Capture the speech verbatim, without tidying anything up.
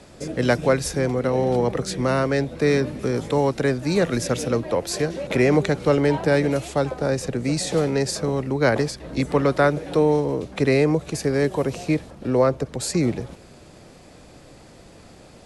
en la cual se demoró aproximadamente eh, dos o tres días realizarse la autopsia. Creemos que actualmente hay una falta de servicio en esos lugares y por lo tanto creemos que se debe corregir lo antes posible.